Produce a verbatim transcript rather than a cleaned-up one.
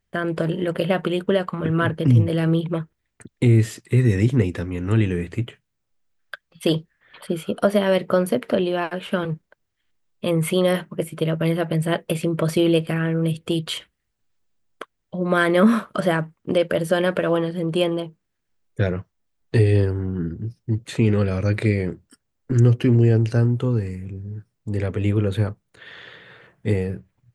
tanto lo que es la película como el marketing de la misma. Es, es de Disney también, ¿no? Lilo y Stitch. Sí, sí, sí. O sea, a ver, concepto live action en sí no es porque si te lo pones a pensar es imposible que hagan un Stitch humano, o sea, de persona, pero bueno, se entiende. Claro. Em, sí, no, la verdad que no estoy muy al tanto del- de la película, o sea, eh,